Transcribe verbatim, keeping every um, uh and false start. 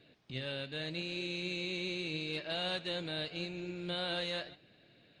يا بني آدم إما يأتي